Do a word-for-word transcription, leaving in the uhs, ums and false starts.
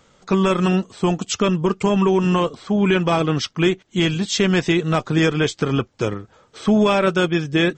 Akıllarının soňky çykan bir tomlugyny suw bilen baglanışykly elli şemesi nakli yerleştirilipdir. Suw arada bizde